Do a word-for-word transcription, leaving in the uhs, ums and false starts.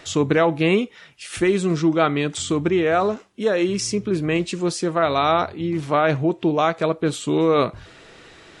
sobre alguém, fez um julgamento sobre ela, e aí simplesmente você vai lá e vai rotular aquela pessoa